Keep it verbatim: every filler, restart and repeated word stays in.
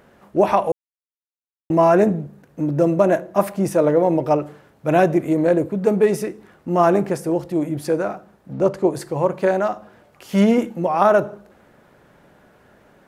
waxa maalin dambana afkiisa lagama maqal banaadir iyo meel ku dambeysay maalin kasta waqti uu iibsadaa dadku iska hor keena kii mucaarad